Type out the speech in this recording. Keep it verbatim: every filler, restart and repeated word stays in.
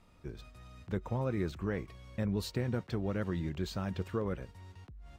The quality is great, and will stand up to whatever you decide to throw at it.